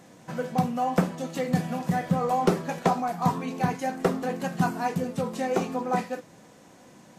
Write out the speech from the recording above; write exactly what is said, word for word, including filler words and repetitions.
Được bom nông chốt chơi nè không khai pro long khát không ai off bi cài chất tới khát thằng ai dương chốt chơi công lai khát